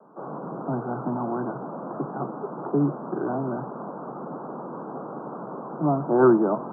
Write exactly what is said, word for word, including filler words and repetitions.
Oh my gosh, I know where to pick up the tape here, don't I? Come on. There we go.